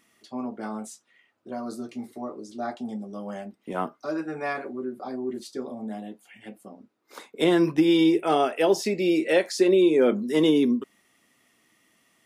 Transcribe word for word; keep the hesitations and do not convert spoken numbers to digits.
tonal balance that I was looking for. It was lacking in the low end. Yeah. Other than that, it would have I would have still owned that head headphone. And the uh, L C D X, any uh, any